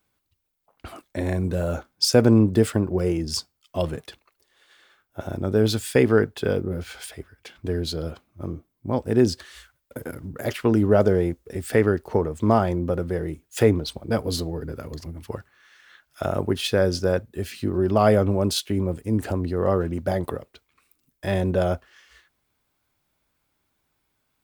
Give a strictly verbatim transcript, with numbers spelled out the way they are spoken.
and uh, seven different ways of it. Uh, now, there's a favorite, uh, favorite, there's a, um, well, it is uh, actually rather a, a favorite quote of mine, but a very famous one. That was the word that I was looking for, uh, which says that if you rely on one stream of income, you're already bankrupt. And uh,